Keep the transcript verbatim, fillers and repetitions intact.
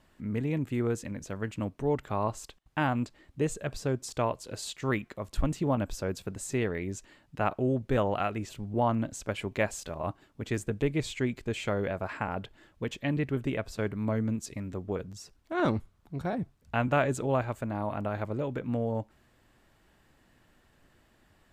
million viewers in its original broadcast, and this episode starts a streak of twenty-one episodes for the series that all bill at least one special guest star, which is the biggest streak the show ever had, which ended with the episode Moments in the Woods. Oh, okay. And that is all I have for now, and I have a little bit more